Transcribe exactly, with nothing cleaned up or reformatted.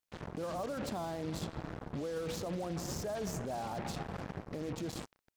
There are other times where someone says that, and it just